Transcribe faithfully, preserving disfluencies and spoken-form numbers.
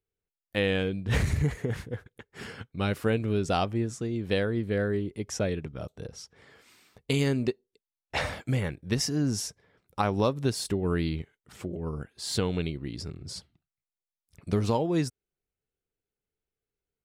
And my friend was obviously very, very excited about this. And man, this is, I love this story for so many reasons. There's always